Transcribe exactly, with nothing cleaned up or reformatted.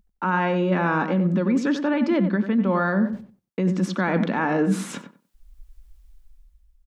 I, uh, in the research that I did, Gryffindor is described as